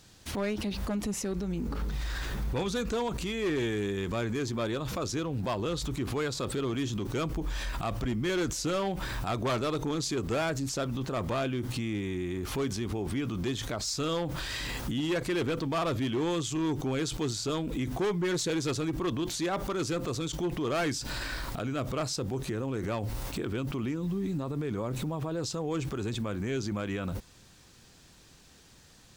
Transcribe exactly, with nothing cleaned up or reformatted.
Foi o que aconteceu domingo. Vamos então aqui, Marinês e Mariana, fazer um balanço do que foi essa Feira Origem do Campo, a primeira edição, aguardada com ansiedade. A gente sabe do trabalho que foi desenvolvido, dedicação e aquele evento maravilhoso com a exposição e comercialização de produtos e apresentações culturais ali na Praça Boqueirão. Legal, que evento lindo e nada melhor que uma avaliação hoje, presente Marinês e Mariana.